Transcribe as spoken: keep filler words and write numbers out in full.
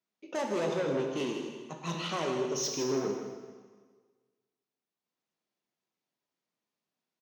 Gofio hwn i gyd a parhau i ddysgu mwy.